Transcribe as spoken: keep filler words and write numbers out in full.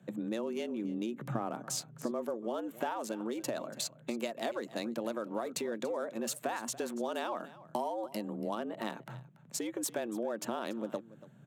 million unique products from over one thousand retailers and get everything delivered right to your door in as fast as one hour, all in one app. So you can spend more time with the